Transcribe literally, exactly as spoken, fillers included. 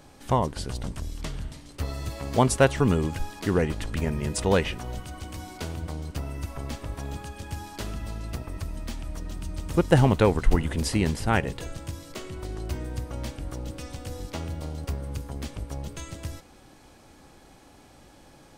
fog system. Once that's removed, you're ready to begin the installation. Flip the helmet over to where you can see inside it.